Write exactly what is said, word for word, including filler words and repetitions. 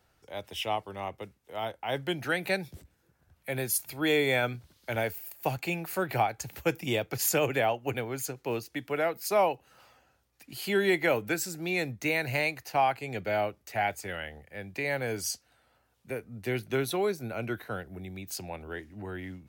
at the shop or not, but I, I've been drinking, and it's three a.m., and I fucking forgot to put the episode out when it was supposed to be put out. So here you go. This is me and Dan Hank talking about tattooing, and Dan is that there's there's always an undercurrent when you meet someone, right, where you